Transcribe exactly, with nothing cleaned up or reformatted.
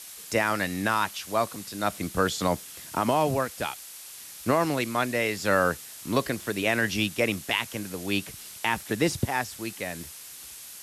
down a notch. Welcome to Nothing Personal. I'm all worked up. Normally Mondays are, I'm looking for the energy, getting back into the week. After this past weekend,